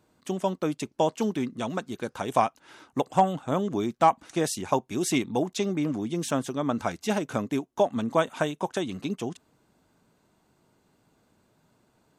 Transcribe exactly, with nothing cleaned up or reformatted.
中方對直播中斷有乜嘢嘅睇法？陸康響回答嘅時候表示，冇正面回應上述嘅問題，只係強調郭文貴係國際刑警組織